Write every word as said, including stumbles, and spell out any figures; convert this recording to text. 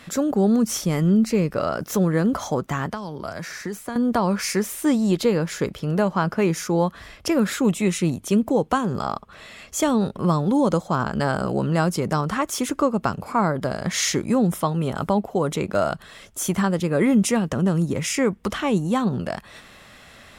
中国目前这个总人口达到了十三到十四亿这个水平的话，可以说这个数据是已经过半了。像网络的话呢，我们了解到它其实各个板块的使用方面啊，包括这个其他的这个认知啊等等，也是不太一样的。